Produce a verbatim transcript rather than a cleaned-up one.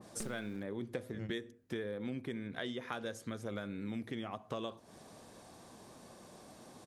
مثلا وانت في البيت ممكن اي حدث مثلا ممكن يعطلك